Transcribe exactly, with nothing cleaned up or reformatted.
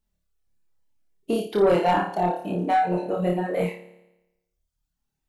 y tu edad, al final las dos edades